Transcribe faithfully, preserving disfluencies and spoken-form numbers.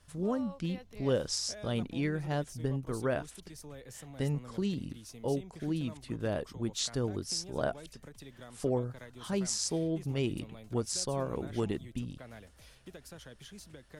one deep bliss thine ear hath been bereft, then cleave, O cleave to that which still is left, for high-souled maid, what sorrow would it be?